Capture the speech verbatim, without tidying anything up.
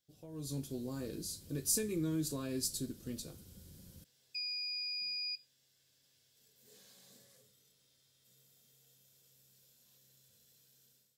horizontal layers, and it's sending those layers to the printer.